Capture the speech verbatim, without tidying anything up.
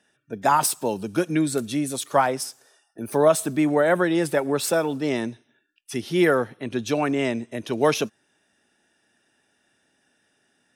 the gospel, the good news of Jesus Christ, and for us to be wherever it is that we're settled in, to hear and to join in and to worship.